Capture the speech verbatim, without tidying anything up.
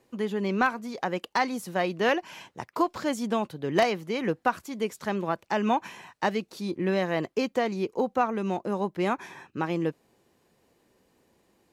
Déjeuner mardi avec Alice Weidel, la coprésidente de l'A F D, le parti d'extrême droite allemand, avec qui le R N est allié au Parlement européen. Marine Le